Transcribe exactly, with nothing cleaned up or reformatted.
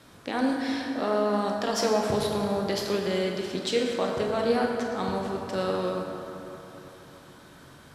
pe an. Traseul a fost unul destul de dificil, foarte variat. Am avut